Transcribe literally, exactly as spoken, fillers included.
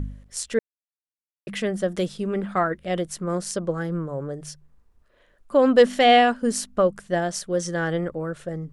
Restrictions of the human heart at its most sublime moments. Combeferre, who spoke thus, was not an orphan.